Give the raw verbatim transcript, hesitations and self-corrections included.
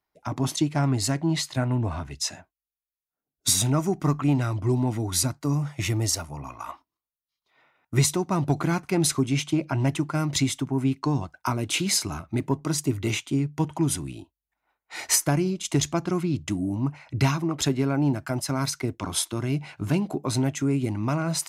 a postříká mi zadní stranu nohavice. Znovu proklínám Bloomovou za to, že mi zavolala. Vystoupám po krátkém schodišti a naťukám přístupový kód, ale čísla mi pod prsty v dešti podkluzují. Starý čtyřpatrový dům, dávno předělaný na kancelářské prostory, venku označuje jen malá střílka